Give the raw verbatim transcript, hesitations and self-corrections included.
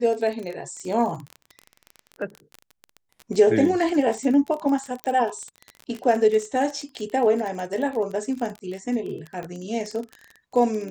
de otra generación. Yo sí. tengo una generación un poco más atrás. Y cuando yo estaba chiquita, bueno, además de las rondas infantiles en el jardín y eso, con